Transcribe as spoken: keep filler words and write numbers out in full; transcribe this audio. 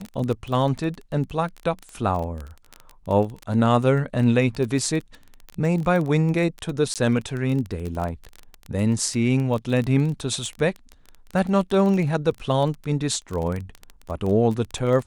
on the planted and plucked up flower of another and later visit made by Wingate to the cemetery in daylight, then seeing what led him to suspect that not only had the plant been destroyed, but all the turf